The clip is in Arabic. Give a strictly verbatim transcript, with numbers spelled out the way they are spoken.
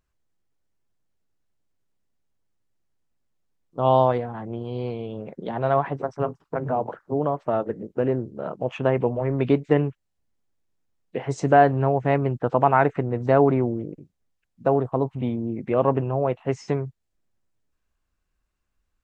اه يعني يعني انا واحد مثلا بشجع برشلونه، فبالنسبه لي الماتش ده هيبقى مهم جدا. بحس بقى ان هو فاهم، انت طبعا عارف ان الدوري والدوري خلاص بي... بيقرب ان هو يتحسم.